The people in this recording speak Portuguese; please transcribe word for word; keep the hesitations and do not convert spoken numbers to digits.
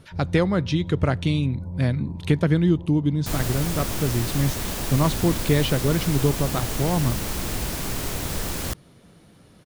Até uma dica para quem é, quem tá vendo no YouTube, no Instagram, não dá para fazer isso, mas o nosso podcast agora a gente mudou a plataforma.